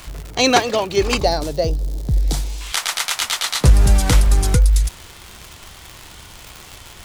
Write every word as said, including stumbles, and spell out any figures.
Ain't nothing gonna get me down today.